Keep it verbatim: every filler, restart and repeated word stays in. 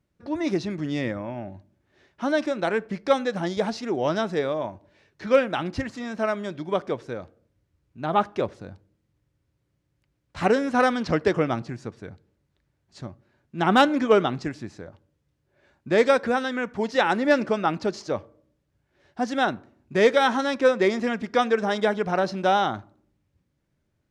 꿈이 계신 분이에요. 하나님께서 나를 빛 가운데 다니게 하시기를 원하세요. 그걸 망칠 수 있는 사람은요, 누구밖에 없어요? 나밖에 없어요. 다른 사람은 절대 그걸 망칠 수 없어요. 그렇죠? 나만 그걸 망칠 수 있어요. 내가 그 하나님을 보지 않으면 그건 망쳐지죠. 하지만 내가 하나님께서 내 인생을 빛 가운데로 다니게 하길 바라신다.